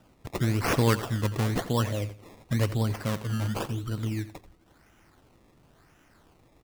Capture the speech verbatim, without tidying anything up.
threw the sword from the boy's forehead, and the boy felt immensely relieved.